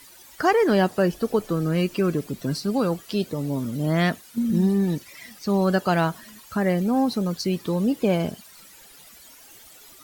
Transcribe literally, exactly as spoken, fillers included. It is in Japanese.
彼のやっぱり一言の影響力ってのはすごい大きいと思うのね。うん。うん、そう、だから彼のそのツイートを見て、